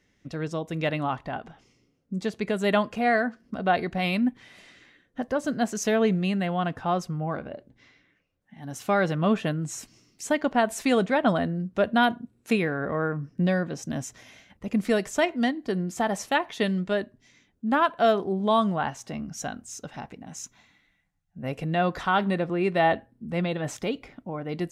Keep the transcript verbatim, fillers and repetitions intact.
to result in getting locked up. Just because they don't care about your pain, that doesn't necessarily mean they want to cause more of it. And as far as emotions, psychopaths feel adrenaline, but not fear or nervousness. They can feel excitement and satisfaction, but not a long-lasting sense of happiness. They can know cognitively that they made a mistake or they did